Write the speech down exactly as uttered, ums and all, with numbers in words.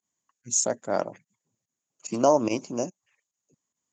Essa cara. Finalmente, né?